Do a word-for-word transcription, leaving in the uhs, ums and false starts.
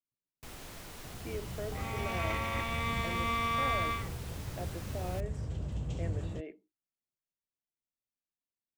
He approached the lab and was surprised at the size and the shape.